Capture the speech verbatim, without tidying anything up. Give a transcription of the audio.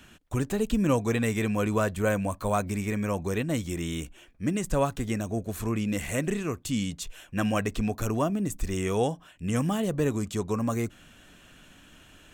Kũrĩ tarĩki mĩrongo ĩrĩ na igĩrĩ mweri wa Julai mwaka wa ngiri igĩrĩ mĩrongo ĩrĩ na igĩrĩ, Minista wa kĩgĩna gũkũ bũrũri-inĩ Henry Rotich na mwandĩki mũkaru wa ministry ĩyo nĩo marĩa mbere gũikio ngono magĩ